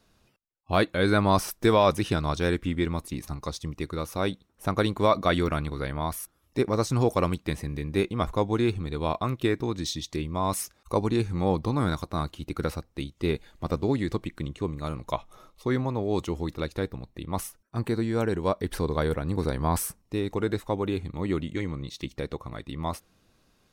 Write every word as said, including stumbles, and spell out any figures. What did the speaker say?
はい、ありがとうございます。では、ぜひあの、アジャイル ピービーエル 祭り参加してみてください。参加リンクは概要欄にございます。で、私の方からもいってん宣伝で、今、深掘り エフエム ではアンケートを実施しています。深掘り エフエム をどのような方が聞いてくださっていて、またどういうトピックに興味があるのか、そういうものを情報いただきたいと思っています。アンケート ユーアールエル はエピソード概要欄にございます。で、これで深掘り エフエム をより良いものにしていきたいと考えています。